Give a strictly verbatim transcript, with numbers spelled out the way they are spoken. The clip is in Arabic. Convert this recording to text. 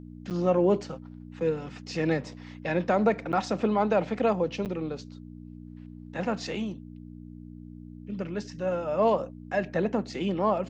في ذروتها في في التسعينات. يعني انت عندك، انا احسن فيلم عندي على فكره هو تشندر ليست تلاتة وتسعين. تشندر ليست ده اه قال تلاتة وتسعين اه